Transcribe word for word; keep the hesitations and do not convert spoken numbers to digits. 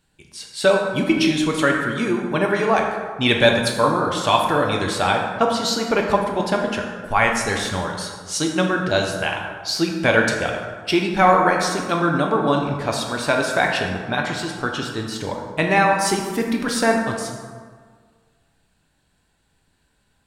So you can choose what's right for you whenever you like. Need a bed that's firmer or softer on either side? Helps you sleep at a comfortable temperature. Quiets their snores. Sleep Number does that. Sleep better together. J D Power ranks Sleep Number number one in customer satisfaction with mattresses purchased in store. And now save fifty percent on